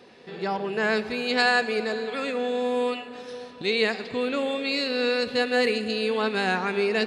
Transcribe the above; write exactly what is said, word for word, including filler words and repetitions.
يرنا فيها من العيون ليأكلوا من ثمره وما عملت